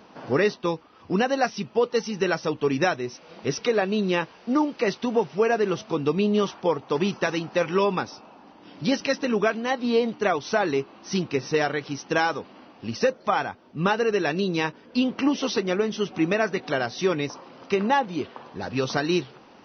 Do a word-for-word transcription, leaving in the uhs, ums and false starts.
Por esto, una de las hipótesis de las autoridades es que la niña nunca estuvo fuera de los condominios Portovita de Interlomas. Y es que a este lugar nadie entra o sale sin que sea registrado. Lisette Fara, madre de la niña, incluso señaló en sus primeras declaraciones que nadie la vio salir.